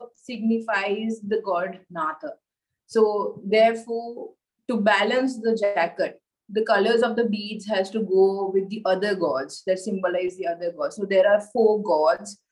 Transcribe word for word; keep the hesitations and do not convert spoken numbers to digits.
signifies the god Natha. So therefore, to balance the jacket, the colors of the beads has to go with the other gods that symbolize the other gods. So there are four gods